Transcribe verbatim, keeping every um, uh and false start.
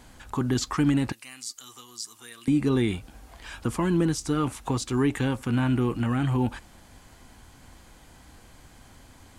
could discriminate against those there legally. The Foreign Minister of Costa Rica, Fernando Naranjo,